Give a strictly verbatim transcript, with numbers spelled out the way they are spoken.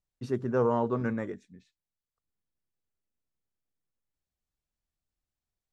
Bir şekilde Ronaldo'nun önüne geçmiş.